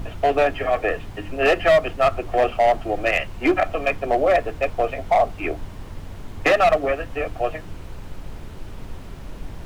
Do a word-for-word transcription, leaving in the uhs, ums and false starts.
That's all their job is. It's, their job is not to cause harm to a man. You have to make them aware that they're causing harm to you. They're not aware that they're causing